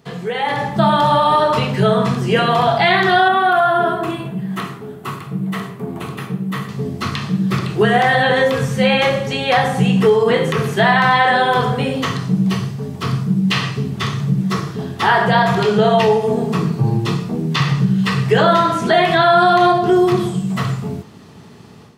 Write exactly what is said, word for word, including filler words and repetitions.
Red thought becomes your enemy. Where is the safety I seek? Oh, it's inside of me. I got the low gunslinger blues.